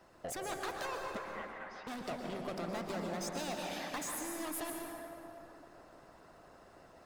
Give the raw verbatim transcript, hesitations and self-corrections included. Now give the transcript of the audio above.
その後ないということになっておりまして、明日、明後日